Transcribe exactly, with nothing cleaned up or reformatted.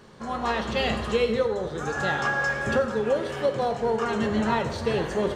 One last chance. Jay Hill rolls into town. Turns the worst football program in the United States.